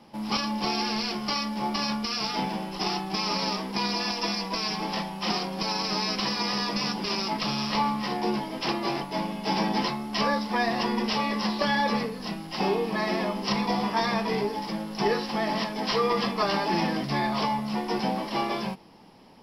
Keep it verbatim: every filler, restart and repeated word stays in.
Yes, man, you're invited.